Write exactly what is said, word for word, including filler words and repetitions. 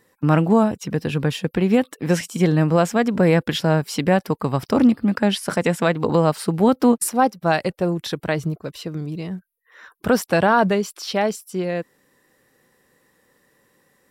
Марго, тебе тоже большой привет. Восхитительная была свадьба. Я пришла в себя только во вторник, мне кажется, хотя свадьба была в субботу. Свадьба — это лучший праздник вообще в мире. Просто радость, счастье.